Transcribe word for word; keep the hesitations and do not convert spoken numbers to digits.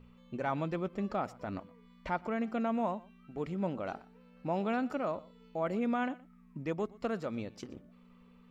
ଗ୍ରାମଦେବତୀଙ୍କ ଆସ୍ଥାନ। ଠାକୁରାଣୀଙ୍କ ନାମ ବୁଢ଼ୀ ମଙ୍ଗଳା। ମଙ୍ଗଳାଙ୍କର ଅଢ଼େଇ ମାଣ ଦେବୋତ୍ତର ଜମି ଅଛି।